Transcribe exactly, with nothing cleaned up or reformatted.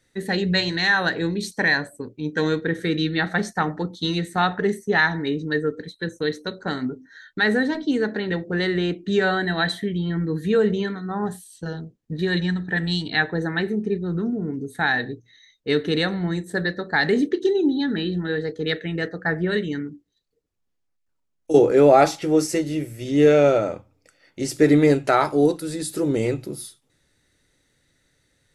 eu sair bem nela, eu me estresso. Então eu preferi me afastar um pouquinho e só apreciar mesmo as outras pessoas tocando. Mas eu já quis aprender ukulele, piano, eu acho lindo, violino, nossa, violino para mim é a coisa mais incrível do mundo, sabe? Eu queria muito saber tocar. Desde pequenininha mesmo, eu já queria aprender a tocar violino. Pô, eu acho que você devia experimentar outros instrumentos